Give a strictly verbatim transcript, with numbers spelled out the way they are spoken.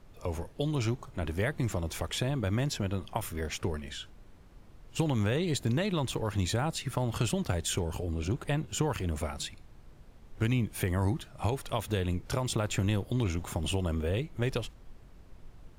over onderzoek naar de werking van het vaccin bij mensen met een afweerstoornis. ZonMW is de Nederlandse organisatie van gezondheidszorgonderzoek en zorginnovatie. Benien Vingerhoed, hoofdafdeling translationeel onderzoek van ZonMW, weet als